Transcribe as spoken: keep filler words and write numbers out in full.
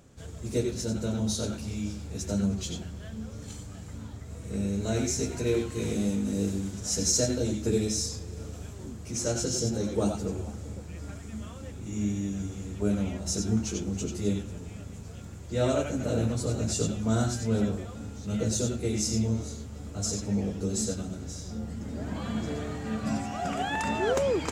y que presentamos aquí esta noche. Eh, la hice creo que en el sesenta y tres, quizás sesenta y cuatro, y bueno, hace mucho, mucho tiempo. Y ahora cantaremos la canción más nueva, una canción que hicimos hace como dos semanas.